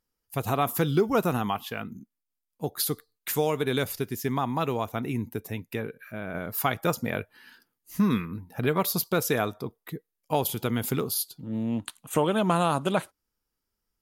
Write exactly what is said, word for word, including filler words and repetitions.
För att hade han förlorat den här matchen och så kvar vid det löftet till sin mamma då att han inte tänker eh, fightas mer. Hmm, hade det varit så speciellt och avsluta med en förlust? Mm. Frågan är om han hade lagt